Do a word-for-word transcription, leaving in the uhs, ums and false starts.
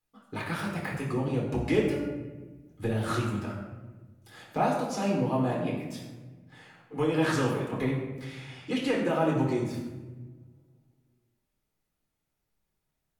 לקחת את הקטגוריה בוגד ולהרחיב אותה. ואז התוצאה היא נורא מעניינת. בואי נראה איך זה עובד, אוקיי? יש לי הגדרה לבוגד.